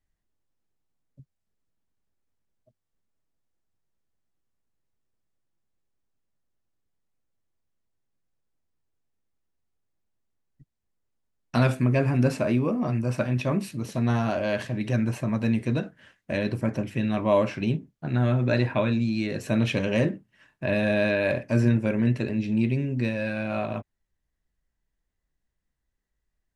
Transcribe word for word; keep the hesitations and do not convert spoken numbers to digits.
انا في مجال هندسه، ايوه هندسه عين شمس، بس انا آه، خريج هندسه مدني كده. آه، دفعه ألفين وأربعة وعشرين. انا بقالي حوالي سنه شغال آه، as environmental engineering.